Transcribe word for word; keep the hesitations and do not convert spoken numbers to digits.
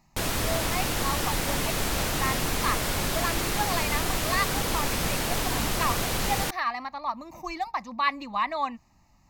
คือให้เราสองคนได้คุยกันค่ะเวลามีเรื่องอะไรนะมึงลากเรื่องตอนเด็กๆเรื่องสมัยเก่าเรื่องเรื่องหาอะไรมาตลอดมึงคุยเรื่องปัจจุบันดิวะนนท์